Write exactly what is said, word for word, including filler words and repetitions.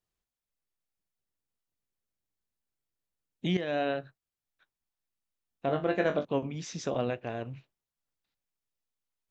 Iya, karena mereka dapat komisi soalnya kan.